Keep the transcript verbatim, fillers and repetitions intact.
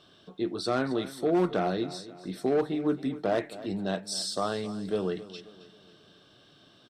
It was only four days before he would be back in that same village.